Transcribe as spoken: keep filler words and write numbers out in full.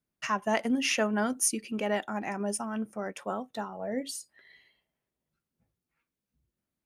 have that in the show notes. You can get it on Amazon for twelve dollars.